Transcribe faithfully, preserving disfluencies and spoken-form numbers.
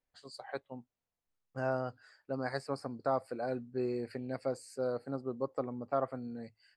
عشان صحتهم. آآ لمّا يحس مثلًا بتعب في القلب، في النَفَس، آه، في ناس بتبطّل لمّا تعرف إن